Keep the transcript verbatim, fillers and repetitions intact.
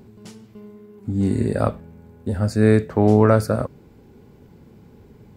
ये आप यहाँ से थोड़ा सा